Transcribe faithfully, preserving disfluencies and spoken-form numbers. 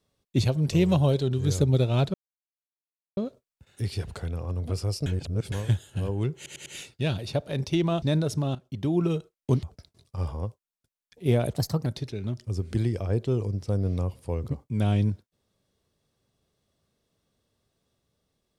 Ich habe ein Thema oh, heute und du bist ja der Moderator. Ich habe keine Ahnung. Was hast du denn jetzt, ne, Raoul? Ja, ich habe ein Thema, ich nenne das mal Idole und Aha. eher etwas trockener Titel, ne? Also Billy Idol und seine Nachfolger. Nein.